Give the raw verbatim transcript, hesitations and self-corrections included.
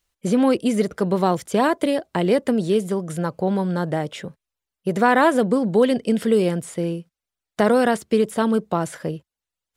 Зимой изредка бывал в театре, а летом ездил к знакомым на дачу. И два раза был болен инфлюенцией. Второй раз перед самой Пасхой.